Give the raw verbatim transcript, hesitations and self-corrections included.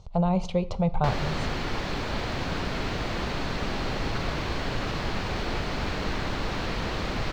and I straight to my partners.